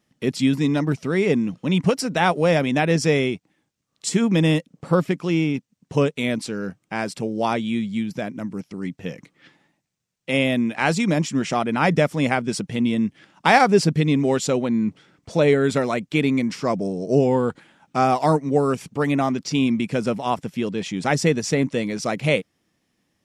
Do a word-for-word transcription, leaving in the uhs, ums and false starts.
it's usually number three. And when he puts it that way, I mean, that is a two-minute, perfectly put answer as to why you use that number three pick. And as you mentioned, Rashad, and I definitely have this opinion. I have this opinion more so when players are like getting in trouble or uh, aren't worth bringing on the team because of off the field issues. I say the same thing. It's like, hey,